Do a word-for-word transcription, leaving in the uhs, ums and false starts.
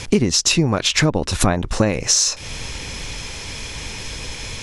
It is too much trouble to find a place.